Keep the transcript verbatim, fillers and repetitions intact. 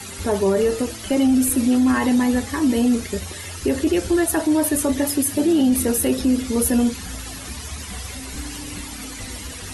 agora e eu tô querendo seguir uma área mais acadêmica. E eu queria conversar com você sobre a sua experiência. Eu sei que você não